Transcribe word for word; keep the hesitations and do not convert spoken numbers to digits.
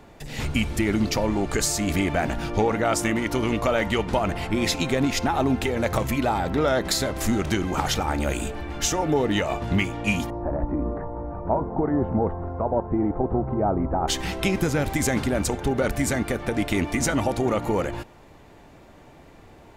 Itt élünk Csallóköz szívében, horgászni mi tudunk a legjobban, és igenis nálunk élnek a világ legszebb fürdőruhás lányai. Somorja, mi így szeretünk. Akkor és most szabadtéri fotókiállítás kétezer-tizenkilenc. október tizenkettedikén tizenhat órakor